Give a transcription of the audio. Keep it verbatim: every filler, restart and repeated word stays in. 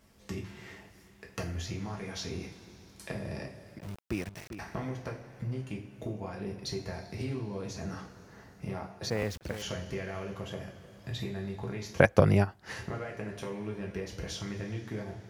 tämmöisiä marjaisia ää, piirteitä. Mä muistan, että Niki kuvaili sitä hilloisena ja se espresso, en tiedä oliko se siinä niinku ristretton ja mä väitän, että se on ollut lyhyempi espresso, mitä nykyään